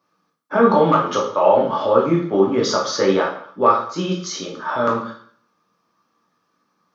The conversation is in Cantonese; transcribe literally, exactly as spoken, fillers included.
香港民族黨可於本月十四日或之前向